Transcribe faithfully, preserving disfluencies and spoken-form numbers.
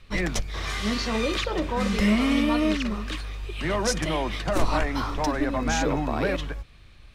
Non siamo visto ricordi di The original terrifying story of a man who lived